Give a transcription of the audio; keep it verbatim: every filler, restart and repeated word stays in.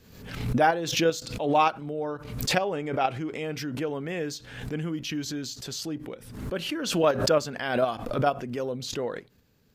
That is just a lot more telling about who Andrew Gillum is than who he chooses to sleep with. But here's what doesn't add up about the Gillum story.